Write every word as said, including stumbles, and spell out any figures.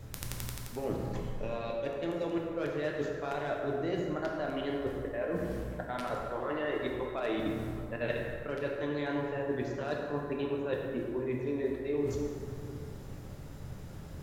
Bom, uh, nós temos alguns projetos para o desmatamento zero da Amazônia e do país. É, o projeto tem ganhado um certo destaque, conseguimos aqui o regime de